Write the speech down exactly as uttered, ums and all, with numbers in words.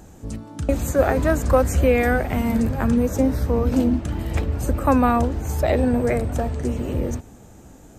So I just got here and I'm waiting for him to come out. So I don't know where exactly he is.